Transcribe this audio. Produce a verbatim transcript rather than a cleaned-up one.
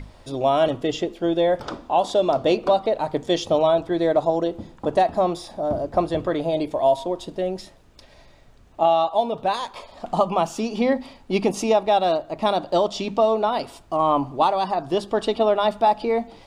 the line and fish it through there. Also my bait bucket, I could fish the line through there to hold it, but that comes uh, comes in pretty handy for all sorts of things. Uh, on the back of my seat here, you can see I've got a, a kind of El Cheapo knife. Um, why do I have this particular knife back here?